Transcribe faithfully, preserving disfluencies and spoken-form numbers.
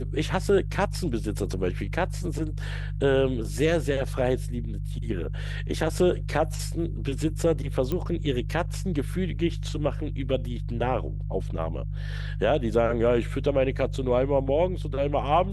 Ich hasse Katzenbesitzer zum Beispiel. Katzen sind ähm, sehr, sehr freiheitsliebende Tiere. Ich hasse Katzenbesitzer, die versuchen, ihre Katzen gefügig zu machen über die Nahrungsaufnahme. Ja, die sagen, ja, ich fütter meine Katze nur einmal morgens und einmal abends.